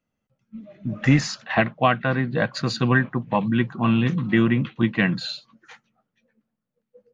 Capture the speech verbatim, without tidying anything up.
This headquarter is accessible to public only during weekends.